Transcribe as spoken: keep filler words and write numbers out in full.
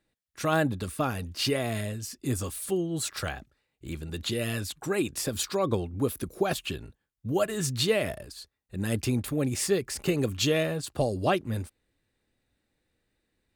Trying to define jazz is a fool's trap. Even the jazz greats have struggled with the question, what is jazz? In nineteen twenty-six, king of jazz, Paul Whiteman,